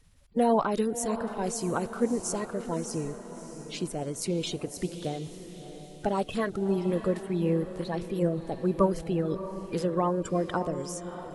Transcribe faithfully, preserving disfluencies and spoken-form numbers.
No, I don't sacrifice you. I couldn't sacrifice you, she said as soon as she could speak again. But I can't believe no good for you that I feel, that we both feel, is a wrong toward others.